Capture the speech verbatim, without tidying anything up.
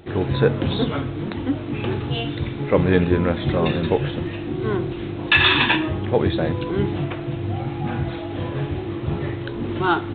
Cool tips mm-hmm. from the Indian restaurant in Buxton. Mm. What were you saying? Mm. What?